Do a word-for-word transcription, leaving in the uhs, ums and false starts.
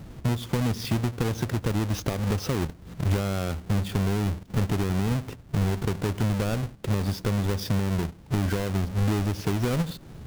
nos fornecido pela Secretaria de Estado da Saúde. Já mencionei anteriormente, em outra oportunidade, que nós estamos vacinando os jovens de dezesseis anos